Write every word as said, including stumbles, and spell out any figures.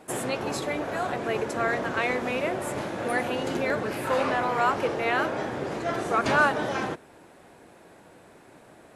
This is Nikki Stringfield. I play guitar in the Iron Maidens. We're hanging here with Full Metal Rocket Band. Rock on!